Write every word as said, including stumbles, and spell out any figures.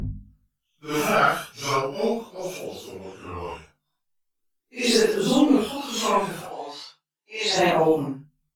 De vraag zou ook als volgt worden kunnen worden. Is het zonder God gezorgd voor ons in zijn ogen?